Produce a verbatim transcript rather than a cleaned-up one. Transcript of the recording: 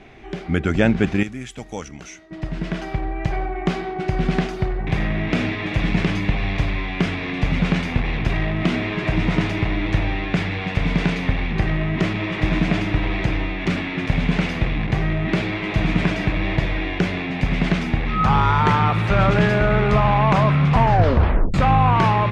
Με το Γιάννη Πετρίδη στο Κόσμος.